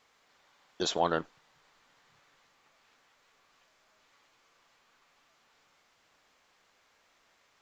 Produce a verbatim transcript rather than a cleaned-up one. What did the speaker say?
Just wondering.